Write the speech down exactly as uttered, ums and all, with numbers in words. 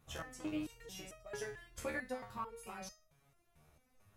T V. She's a pleasure. Twitter dot com slash